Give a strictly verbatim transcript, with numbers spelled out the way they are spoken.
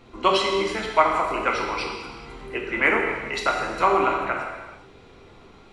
dos índices para facilitar su consulta. El primero está centrado en la alcaldía.